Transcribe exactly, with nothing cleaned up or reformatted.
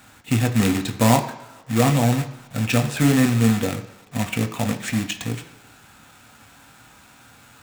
He had merely to bark, run on, and jump through an inn window after a comic fugitive.